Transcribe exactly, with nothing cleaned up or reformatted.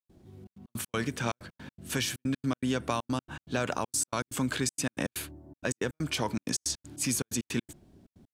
Am Folgetag verschwindet Maria Baumer laut Aussage von Christian F., als er beim Joggen ist. Sie soll sich telefonieren.